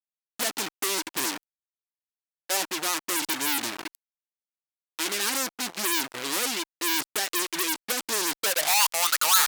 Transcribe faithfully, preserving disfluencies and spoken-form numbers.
second phase thing off his offensive rebound. I mean, I don't think he was great, in the set, especially in the second half on the glass.